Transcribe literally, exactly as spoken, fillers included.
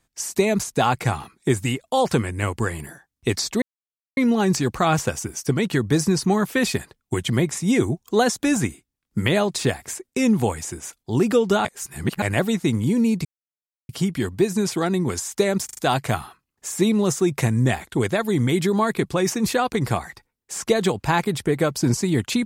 Stamps dot com is the ultimate no-brainer. It streamlines your processes to make your business more efficient, which makes you less busy. Mail checks, invoices, legal docs, and everything you need to keep your business running with Stamps dot com. Seamlessly connect with every major marketplace and shopping cart. Schedule package pickups and see your cheap